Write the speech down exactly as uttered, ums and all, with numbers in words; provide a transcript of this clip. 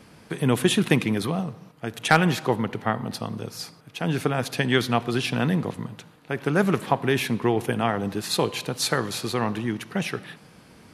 in official thinking as well. I've challenged government departments on this. I've challenged it for the last ten years in opposition and in government. Like, the level of population growth in Ireland is such that services are under huge pressure.